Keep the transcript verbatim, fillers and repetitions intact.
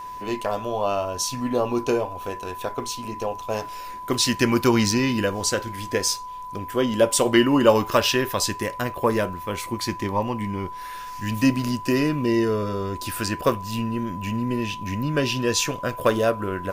avait carrément à simuler un moteur en fait, à faire comme s'il était en train, comme s'il était motorisé, il avançait à toute vitesse. Donc tu vois, il absorbait l'eau, il la recrachait, enfin c'était incroyable. Enfin je trouve que c'était vraiment d'une, d'une débilité, mais euh, qui faisait preuve d'une, d'une, d'une imagination incroyable de la